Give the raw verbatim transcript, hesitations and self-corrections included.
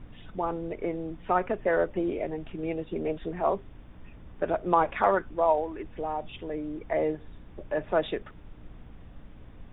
one in psychotherapy and in community mental health. But my current role is largely as Associate